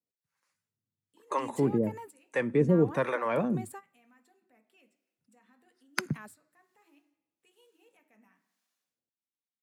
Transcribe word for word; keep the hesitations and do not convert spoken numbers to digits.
ᱤᱧ ᱵᱩᱡᱷᱟᱹᱣ ᱠᱟᱱᱟ ᱡᱮ ¿te empieza a ᱱᱟᱣᱟ gustar la nueva? ᱯᱚᱛᱚᱵ ᱢᱮᱥᱟ ᱮᱢᱟᱡᱚᱱ ᱯᱮᱠᱮᱡ ᱡᱟᱦᱟᱸ ᱫᱚ ᱤᱧᱤᱧ ᱟᱥᱚᱜ ᱠᱟᱱ ᱛᱟᱦᱮᱸ ᱛᱤᱦᱤᱧ ᱦᱮᱡ ᱟᱠᱟᱱᱟ᱾